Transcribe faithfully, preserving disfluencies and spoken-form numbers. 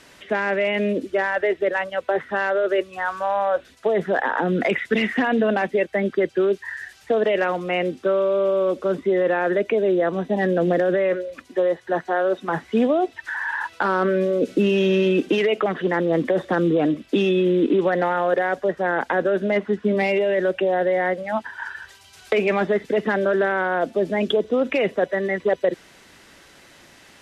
Saben, ya desde el año pasado veníamos pues um, expresando una cierta inquietud sobre el aumento considerable que veíamos en el número de, de desplazados masivos um, y, y de confinamientos también. Y, y bueno, ahora pues a, a dos meses y medio de lo que va de año seguimos expresando la pues la inquietud que esta tendencia persiste.